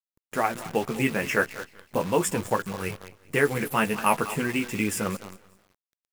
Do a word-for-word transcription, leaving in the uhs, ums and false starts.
drives the bulk of the adventure, but most importantly, they're going to find an opportunity to do some